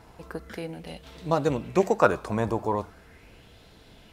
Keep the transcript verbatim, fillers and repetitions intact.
いくっていうので、まあでもどこかで止めどころ